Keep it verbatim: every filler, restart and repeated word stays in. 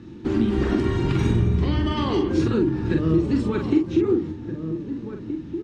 I'm out! Is this what hit you?